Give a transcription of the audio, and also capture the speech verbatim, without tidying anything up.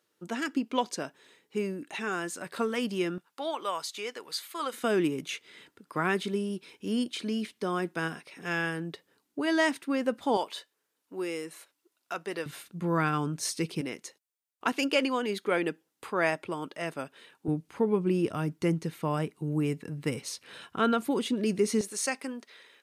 The happy plotter who has a caladium bought last year that was full of foliage, but gradually each leaf died back and we're left with a pot with a bit of brown stick in it. I think anyone who's grown a prayer plant ever will probably identify with this. And unfortunately, this is the second